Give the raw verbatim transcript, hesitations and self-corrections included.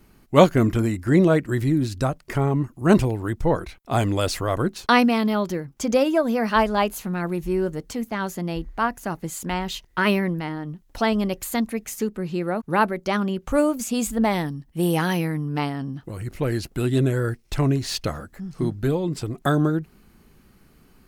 Welcome to the Greenlight Reviews dot com Rental Report. I'm Les Roberts. I'm Ann Elder. Today you'll hear highlights from our review of the two thousand eight box office smash Iron Man. Playing an eccentric superhero, Robert Downey proves he's the man, the Iron Man. Well, he plays billionaire Tony Stark, mm-hmm. who builds an armored